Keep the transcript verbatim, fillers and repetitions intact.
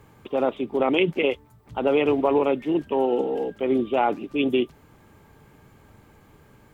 sarà sicuramente ad avere un valore aggiunto per Inzaghi, quindi